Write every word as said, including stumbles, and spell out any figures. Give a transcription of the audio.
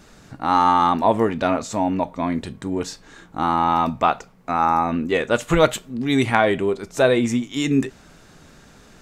Um, I've already done it, so I'm not going to do it. Uh, but um, yeah, that's pretty much really how you do it. It's that easy. And